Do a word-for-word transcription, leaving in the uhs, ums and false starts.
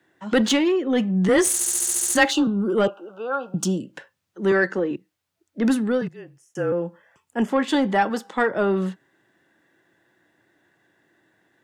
But Jay, like, this section, like, very deep lyrically. It was really good. So, unfortunately, that was part of